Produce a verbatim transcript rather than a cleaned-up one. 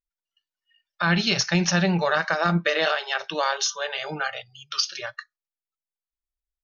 Hari eskaintzaren gorakada bere gain hartu ahal zuen ehunaren industriak.